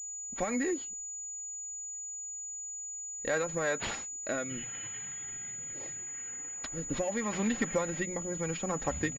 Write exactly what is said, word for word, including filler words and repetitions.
Fang dich! Ja, das war jetzt, ähm... Das war auf jeden Fall so nicht geplant, deswegen machen wir jetzt meine Standardtaktik.